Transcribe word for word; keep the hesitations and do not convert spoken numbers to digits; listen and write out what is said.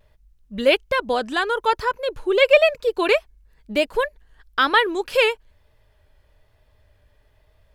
ব্লেডটা বদলানোর কথা আপনি ভুলে গেলেন কী করে? দেখুন, আমার মুখে